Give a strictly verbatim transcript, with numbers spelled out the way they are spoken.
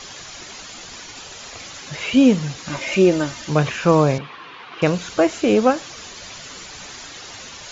Афина. Афина. Большое. Всем спасибо.